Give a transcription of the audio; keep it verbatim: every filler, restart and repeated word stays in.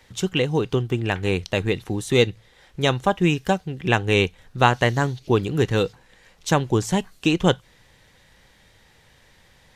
trước lễ hội tôn vinh làng nghề tại huyện Phú Xuyên, nhằm phát huy các làng nghề và tài năng của những người thợ. Trong cuốn sách Kỹ thuật